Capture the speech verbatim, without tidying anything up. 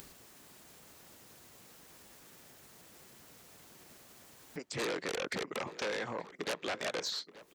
Ok, ok, ok, bro. Te dejo ir a planear eso.